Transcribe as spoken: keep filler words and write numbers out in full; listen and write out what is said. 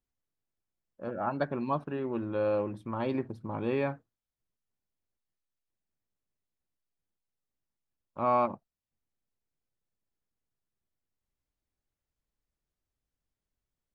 آه، عندك المصري وال... والإسماعيلي في إسماعيلية. اه.